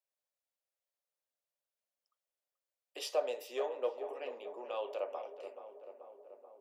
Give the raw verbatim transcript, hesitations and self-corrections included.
Esta mención no ocurre en ninguna otra parte.